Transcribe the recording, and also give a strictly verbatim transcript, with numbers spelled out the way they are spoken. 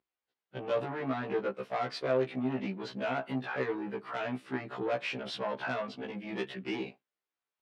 Another reminder that the Fox Valley community was not entirely the crime-free collection of small towns many viewed it to be.